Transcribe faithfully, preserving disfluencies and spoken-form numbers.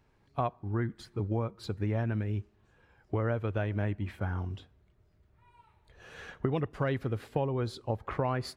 uproot the works of the enemy wherever they may be found. We want to pray for the followers of Christ